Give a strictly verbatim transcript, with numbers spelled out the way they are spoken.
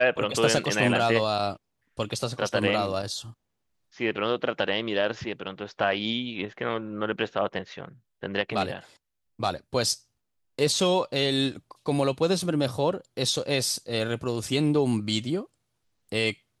de Porque pronto estás en, en acostumbrado adelante a, porque estás acostumbrado trataré, a eso. si de pronto trataré de mirar si de pronto está ahí, es que no, no le he prestado atención, tendría que Vale, mirar. vale. Pues eso, el, como lo puedes ver mejor, eso es eh, reproduciendo un vídeo. eh,